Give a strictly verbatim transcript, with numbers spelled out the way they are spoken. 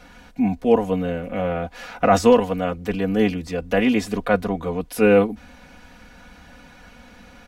порваны, разорваны, отдалены, люди отдалились друг от друга. Вот